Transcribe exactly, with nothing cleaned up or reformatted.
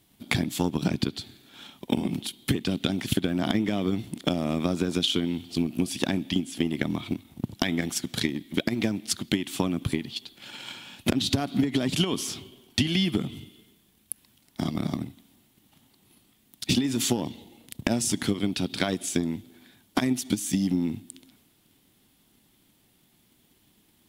keinen vorbereitet. Und Peter, danke für deine Eingabe, äh, war sehr, sehr schön. Somit muss ich einen Dienst weniger machen. Eingangsgebet, Eingangsgebet vor einer Predigt. Dann starten wir gleich los. Die Liebe. Amen, Amen. Ich lese vor. erster Korinther dreizehn, eins bis sieben.